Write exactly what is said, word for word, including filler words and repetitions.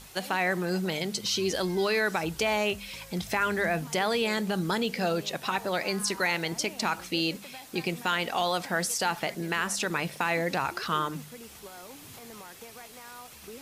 the FIRE movement. She's a lawyer by day and founder of Delianne the Money Coach, a popular Instagram and TikTok feed. You can find all of her stuff at master my fire dot com.